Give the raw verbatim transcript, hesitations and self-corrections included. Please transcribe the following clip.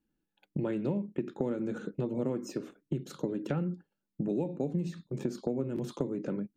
Майно підкорених новгородців і псковитян було повністю конфісковане московитами.